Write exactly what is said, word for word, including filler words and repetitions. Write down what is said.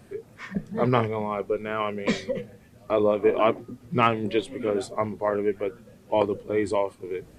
I'm not gonna lie, but now I mean, I love it. I, not even just because I'm a part of it, but all the plays off of it.